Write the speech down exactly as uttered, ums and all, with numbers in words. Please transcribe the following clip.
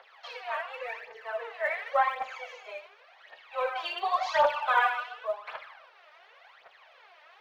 Your people shall be my people.